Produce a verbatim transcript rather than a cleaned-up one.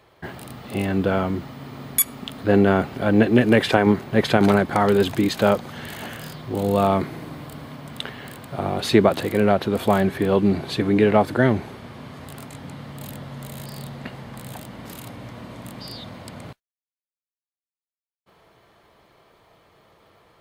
And um, then uh, uh, next time, next time when I power this beast up, we'll uh, uh, see about taking it out to the flying field and see if we can get it off the ground.